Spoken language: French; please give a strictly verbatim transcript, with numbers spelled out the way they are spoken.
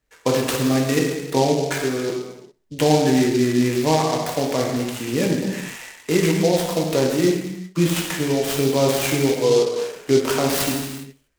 doit être manié donc euh, dans les, les vingt à trente années qui viennent. Et je pense, comme tu as dit, puisqu'on se base sur euh, le principe